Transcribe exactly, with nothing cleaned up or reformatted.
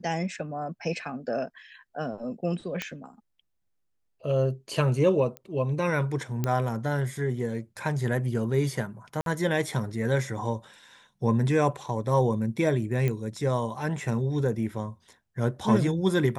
担什么赔偿的呃工作是吗？呃，抢劫我我们当然不承担了，但是也看起来比较危险嘛。当他进来抢劫的时候，我们就要跑到我们店里边有个叫安全屋的地方，然后跑进嗯屋子里，把